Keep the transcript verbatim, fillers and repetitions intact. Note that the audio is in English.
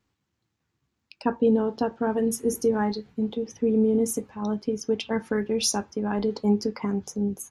Capinota Province is divided into three municipalities which are further subdivided into cantons.